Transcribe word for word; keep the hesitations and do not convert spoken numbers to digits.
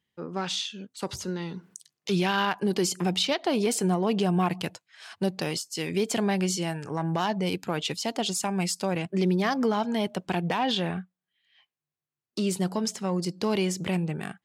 ваши собственные? Я, ну, то есть, вообще-то есть аналогия маркет. Ну, то есть, Ветер магазин, Ламбада и прочее. Вся та же самая история. Для меня главное — это продажи и знакомство аудитории с брендами.